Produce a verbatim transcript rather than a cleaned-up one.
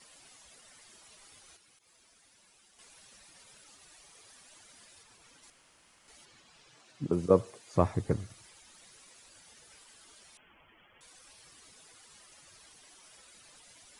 بالظبط، صح كده.